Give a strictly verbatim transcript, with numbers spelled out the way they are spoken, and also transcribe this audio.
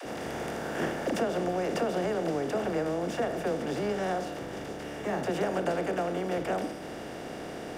Het was een, mooie, het was een hele mooie tocht. We hebben ontzettend veel plezier gehad. Ja. Het is jammer dat ik het nou niet meer kan.